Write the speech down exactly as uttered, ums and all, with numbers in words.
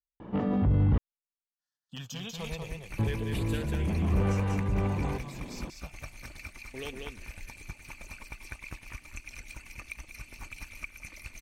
일주일 전에는 대부분 짜장이 나올 수 있었어. 물론 물론